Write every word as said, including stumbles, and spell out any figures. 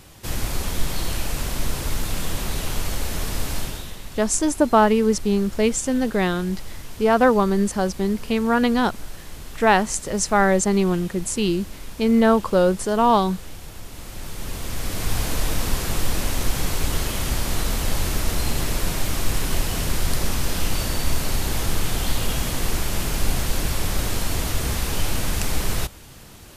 Just as the body was being placed in the ground, the other woman's husband came running up, dressed, as far as anyone could see, in no clothes at all.